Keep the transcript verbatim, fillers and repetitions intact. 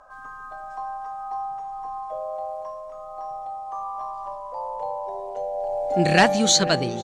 Ràdio Sabadell.